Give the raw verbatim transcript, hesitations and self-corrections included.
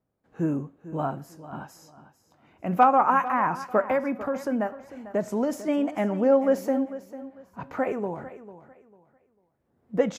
who loves us. And Father, I ask for every person that, that's listening and will listen, I pray, Lord, that